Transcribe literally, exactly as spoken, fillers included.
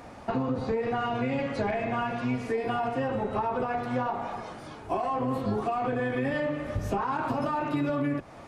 सेना ने चाइना की सेना से मुकाबला किया और उस मुकाबले में सात हजार किलोमीटर